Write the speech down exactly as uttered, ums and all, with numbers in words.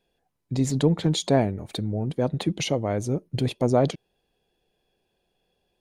Diese dunklen Stellen auf dem Mond werden typischerweise durch basaltische